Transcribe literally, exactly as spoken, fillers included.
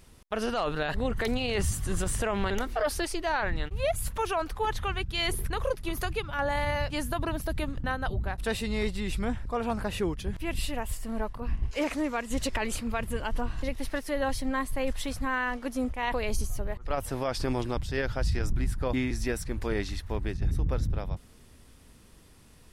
Bardzo dobrze. Górka nie jest za stroma, no po prostu jest idealnie. Jest w porządku, aczkolwiek jest no krótkim stokiem, ale jest dobrym stokiem na naukę. Wcześniej nie jeździliśmy, koleżanka się uczy. Pierwszy raz w tym roku. Jak najbardziej czekaliśmy bardzo na to. Jeżeli ktoś pracuje do osiemnastej, przyjść na godzinkę, pojeździć sobie. W pracy właśnie można przyjechać, jest blisko i z dzieckiem pojeździć po obiedzie. Super sprawa.